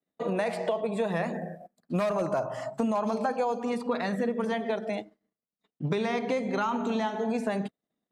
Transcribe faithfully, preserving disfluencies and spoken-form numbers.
Next topic जो है नॉर्मलता। तो नॉर्मलता क्या होती है, इसको एन से रिप्रेजेंट करते हैं। विलय के ग्राम तुल्यांकों की संख्या